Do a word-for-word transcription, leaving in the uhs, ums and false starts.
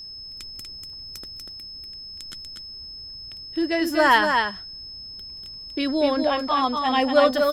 Who goes, Who goes there? there? Be warned, Be warned I'm armed, and I will, and I will defend,